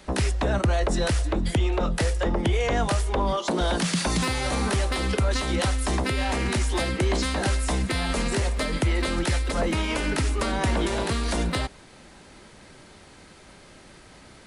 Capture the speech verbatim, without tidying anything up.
Сгорать от любви, но это невозможно. Нет строчки от тебя, ни словечка от тебя. Не поверил я твоим признаниям.